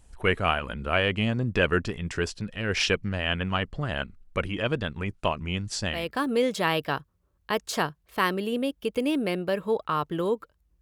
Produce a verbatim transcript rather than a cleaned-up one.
Quake Island, I again endeavored to interest an airship man in my plan, but he evidently thought me insane. का मिल जाएगा। अच्छा, family में कितने member हो आप लोग?